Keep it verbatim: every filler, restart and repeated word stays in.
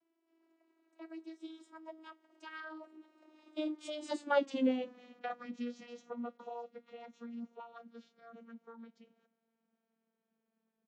Every disease from the neck down. In Jesus' mighty name, every disease from the cold to cancer, you fall under the spirit of infirmity.